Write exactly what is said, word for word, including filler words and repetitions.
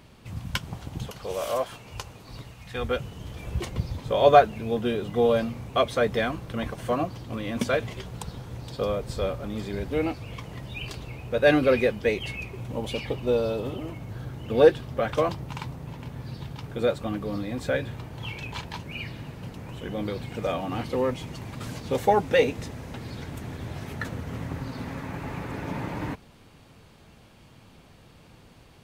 So pull that off, seal bit. So all that we'll do is go in upside down to make a funnel on the inside. So that's uh, an easy way of doing it. But then we've got to get bait. Also put the, the lid back on, because that's going to go on the inside. So you won't be able to put that on afterwards. So for bait,